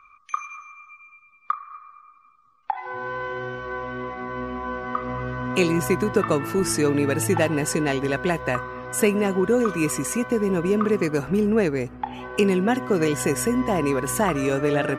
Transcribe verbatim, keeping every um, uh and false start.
El Instituto Confucio Universidad Nacional de La Plata se inauguró el diecisiete de noviembre de dos mil nueve en el marco del sesenta aniversario de la República.